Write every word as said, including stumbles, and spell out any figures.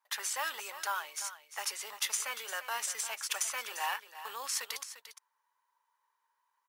Trizolium dyes, that is intracellular versus extracellular, will also determine